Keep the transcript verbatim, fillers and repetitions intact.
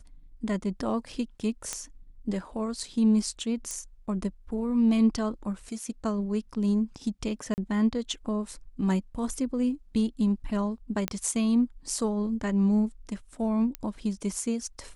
that the dog he kicks, the horse he mistreats, or the poor mental or physical weakling he takes advantage of might possibly be impelled by the same soul that moved the form of his deceased